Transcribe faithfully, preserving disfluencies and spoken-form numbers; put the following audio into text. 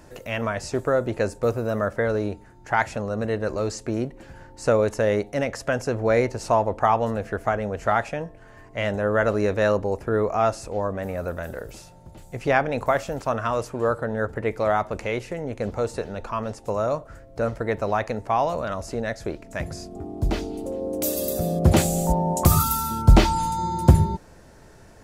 and my Supra, because both of them are fairly traction limited at low speed. So it's an inexpensive way to solve a problem if you're fighting with traction, and they're readily available through us or many other vendors. If you have any questions on how this would work on your particular application, you can post it in the comments below. Don't forget to like and follow, and I'll see you next week. Thanks.